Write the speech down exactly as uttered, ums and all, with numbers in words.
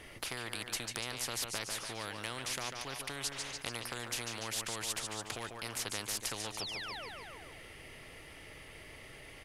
Carried two banned suspects who are known shoplifters and encouraging more stores to report incidents to local